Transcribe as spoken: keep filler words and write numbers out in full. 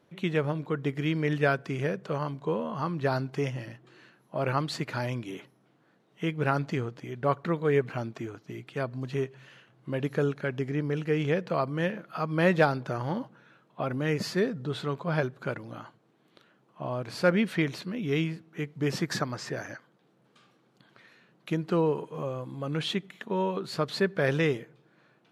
कि जब हमको डिग्री मिल जाती है तो हमको हम जानते हैं और हम सिखाएंगे, एक भ्रांति होती है। डॉक्टरों को ये भ्रांति होती है कि अब मुझे मेडिकल का डिग्री मिल गई है तो अब मैं अब मैं जानता हूँ और मैं इससे दूसरों को हेल्प करूँगा। और सभी फील्ड्स में यही एक बेसिक समस्या है। किंतु मनुष्य को सबसे पहले